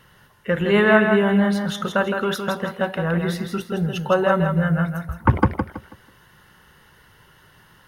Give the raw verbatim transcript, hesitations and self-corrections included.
Erliebeak dioenez, askotariko estrategiak erabili zituzten eskualdea mendean hartzeko.